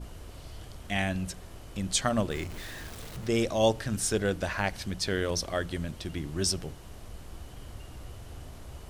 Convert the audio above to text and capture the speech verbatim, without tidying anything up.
and internally, they all consider the hacked materials argument to be risible.